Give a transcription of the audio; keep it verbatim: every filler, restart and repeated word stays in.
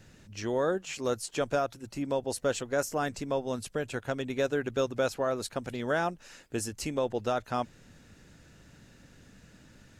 George, let's jump out to the T-Mobile special guest line. T-Mobile and Sprint are coming together to build the best wireless company around. Visit T Mobile dot com.